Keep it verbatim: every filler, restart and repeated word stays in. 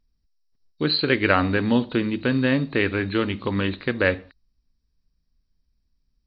Può essere grande e molto indipendente in regioni come il Québec,